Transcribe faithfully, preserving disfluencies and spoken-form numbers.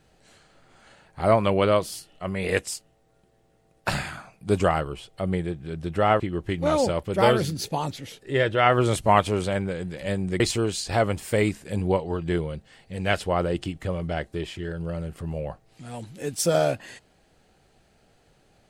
I don't know what else. I mean, it's the drivers. I mean, the, the, the drivers, keep repeating well, myself. But drivers and sponsors. Yeah, drivers and sponsors and the, and the racers having faith in what we're doing. And that's why they keep coming back this year and running for more. Well, it's uh,